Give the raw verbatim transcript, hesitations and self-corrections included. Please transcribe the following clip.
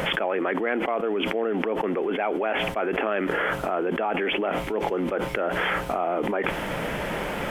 Scully. My grandfather was born in Brooklyn, but was out west by the time uh, the Dodgers left Brooklyn. But uh, uh, my